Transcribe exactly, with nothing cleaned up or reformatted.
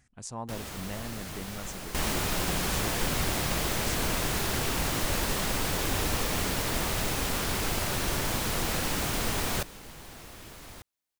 I saw that if the man had been less of a